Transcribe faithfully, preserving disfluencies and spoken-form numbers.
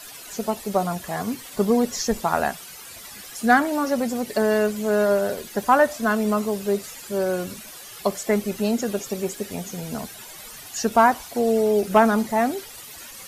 w przypadku Ban Ki-moon to były trzy fale. Tsunami może być, w, w, te fale tsunami mogą być w odstępie pięć do czterdziestu pięciu minut. W przypadku Ban Ki-moon